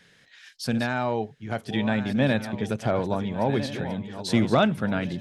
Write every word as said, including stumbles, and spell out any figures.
So now you have to do ninety minutes because that's how long you always train. So you run for ninety